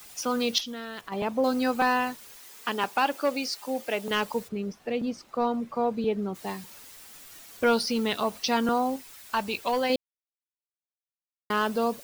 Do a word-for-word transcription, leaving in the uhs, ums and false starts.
Slnečná a Jabloňová a na parkovisku pred nákupným strediskom Coop Jednota. Prosíme občanov, aby olej nádob